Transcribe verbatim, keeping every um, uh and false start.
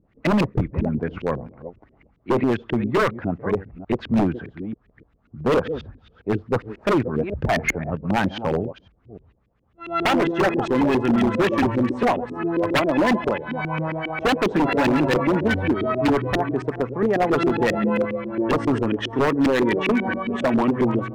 any people in this world. It is to your country its music. This is the favorite passion of my soul. Thomas Jefferson was a musician himself, a violin player. Jefferson claimed that in his youth he would practice up to three hours a day. This is an extraordinary achievement for someone who was